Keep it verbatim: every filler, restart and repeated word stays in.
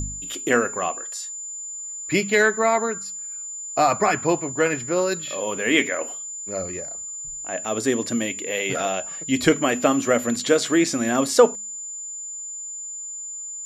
Eric Roberts. Peak Eric Roberts? Uh, probably Pope of Greenwich Village. Oh, there you go. Oh, yeah. I, I was able to make a uh, You Took My Thumbs reference just recently, and I was so